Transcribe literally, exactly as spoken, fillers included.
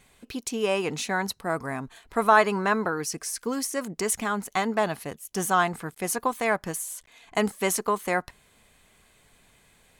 P T A insurance program, providing members exclusive discounts and benefits designed for physical therapists and physical therapists.